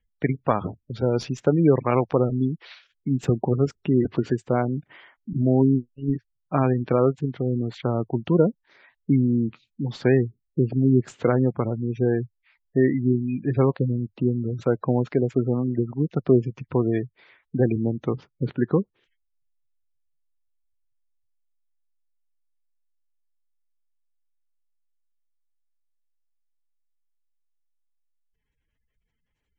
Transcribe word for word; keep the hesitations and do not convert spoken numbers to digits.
tripa, o sea, sí está medio raro para mí y son cosas que pues están muy adentradas dentro de nuestra cultura y no sé, es muy extraño para mí ese, eh, y es algo que no entiendo, o sea, cómo es que a las personas les gusta todo ese tipo de, de alimentos, ¿me explico?